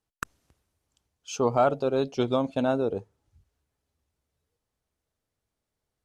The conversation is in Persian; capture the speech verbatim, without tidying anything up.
شوهر داره جدام که نداره